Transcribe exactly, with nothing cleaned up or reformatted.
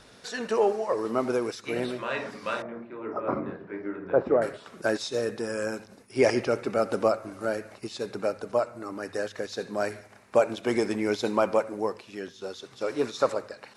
Into a war. Remember they were screaming? Yes, my, my nuclear button is bigger than That's yours. Right. I said, uh, yeah, he talked about the button, right? He said about the button on my desk. I said, my button's bigger than yours and my button works, yours doesn't. So, you know, stuff like that.